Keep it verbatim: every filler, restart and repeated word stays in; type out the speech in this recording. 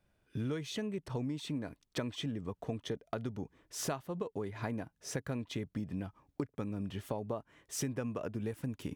ꯂꯣꯏꯁꯪꯒꯤ ꯊꯧꯃꯤꯁꯤꯡꯅ ꯆꯪꯁꯤꯜꯂꯤꯕ ꯈꯣꯡꯆꯠ ꯑꯗꯨꯕꯨ ꯁꯥꯐꯕ ꯑꯣꯏ ꯍꯥꯏꯅ ꯁꯛꯈꯪꯆꯦ ꯄꯤꯗꯨꯅ ꯎꯠꯄ ꯉꯝꯗ꯭ꯔꯤꯐꯥꯎꯕ ꯁꯤꯟꯗꯝꯕ ꯑꯗꯨ ꯂꯦꯞꯍꯟꯈꯤ꯫